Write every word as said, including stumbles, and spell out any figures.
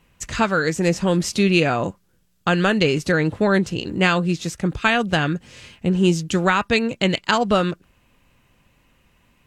covers in his home studio on Mondays during quarantine. Now he's just compiled them and he's dropping an album